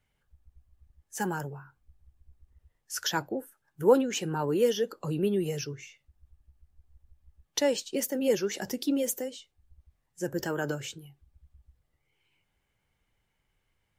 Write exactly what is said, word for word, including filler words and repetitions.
Zamarła. Z krzaków wyłonił się mały Jerzyk o imieniu Jerzuś. — Cześć, jestem Jerzuś, a ty kim jesteś? — zapytał radośnie.